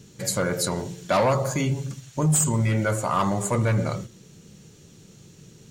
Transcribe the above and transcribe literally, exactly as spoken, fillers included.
Menschenrechtsverletzungen, Dauerkriegen und zunehmender Verarmung von Ländern.